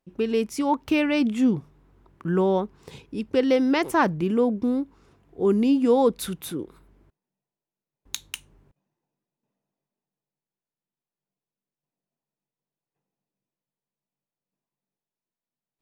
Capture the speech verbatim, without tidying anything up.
ìpele tí ó kéré jù lọ, ìpele mẹ́tàdínlógún, òní yóò tutù.